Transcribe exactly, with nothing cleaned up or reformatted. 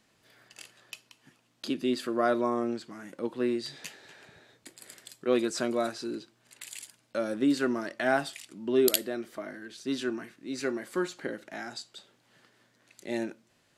Keep these for ride-alongs, my Oakleys. Really good sunglasses. Uh, these are my Asp Blue identifiers. These are my these are my first pair of Asps, and